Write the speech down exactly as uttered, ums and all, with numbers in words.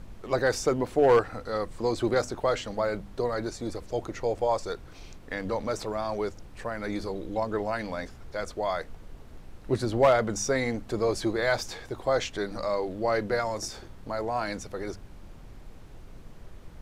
Like I said before, uh, for those who've asked the question, why don't I just use a flow control faucet and don't mess around with trying to use a longer line length? That's why. Which is why I've been saying to those who've asked the question, uh, why balance my lines if I can just